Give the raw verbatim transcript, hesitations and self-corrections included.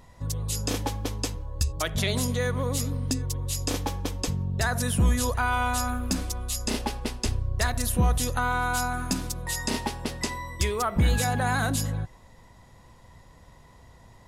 Unchangeable, that is who you are. That is what you are. You are bigger than